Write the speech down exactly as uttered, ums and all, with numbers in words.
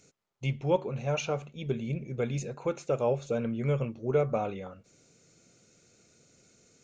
Die Burg und Herrschaft Ibelin überließ er kurz darauf seinem jüngeren Bruder Balian.